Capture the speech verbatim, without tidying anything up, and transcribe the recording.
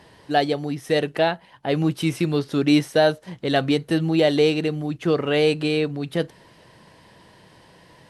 playa muy cerca, hay muchísimos turistas, el ambiente es muy alegre, mucho reggae, mucha